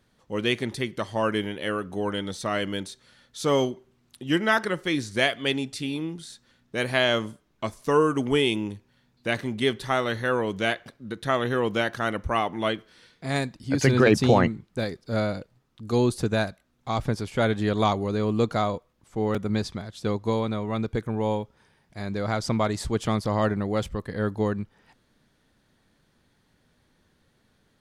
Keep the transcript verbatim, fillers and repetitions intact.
or they can take the Harden and Eric Gordon assignments. So you're not going to face that many teams that have a third wing that can give Tyler Herro that the Tyler Herro that kind of problem. Like, and Houston That's a great is a team point. that uh, goes to that offensive strategy a lot, where they'll look out for the mismatch. They'll go and they'll run the pick and roll, and they'll have somebody switch on to Harden or Westbrook or Eric Gordon.